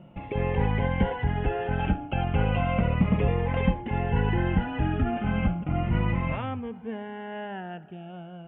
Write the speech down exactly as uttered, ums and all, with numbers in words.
I'm a bad guy.